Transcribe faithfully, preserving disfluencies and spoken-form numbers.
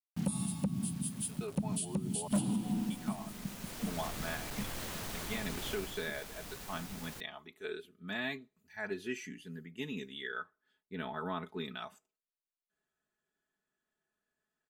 To the point where we lost Econ to want Mag. And again, it was so sad at the time he went down because Mag had his issues in the beginning of the year, you know, ironically enough.